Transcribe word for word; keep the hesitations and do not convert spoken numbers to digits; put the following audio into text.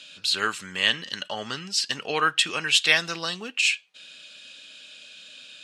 observe men and omens in order to understand the language?